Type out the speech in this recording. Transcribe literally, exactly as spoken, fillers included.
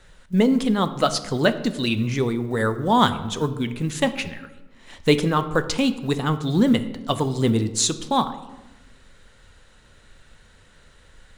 Men cannot thus collectively enjoy rare wines or good confectionery. They cannot partake without limit of a limited supply.